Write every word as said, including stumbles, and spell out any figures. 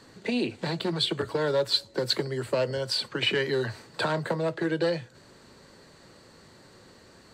P. Thank you, Mister Berclair. That's that's going to be your five minutes. Appreciate your time coming up here today.